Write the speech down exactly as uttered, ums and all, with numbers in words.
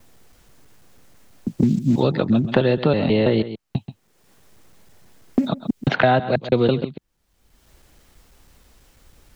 बहुत मतलब तरह तो है ये बदल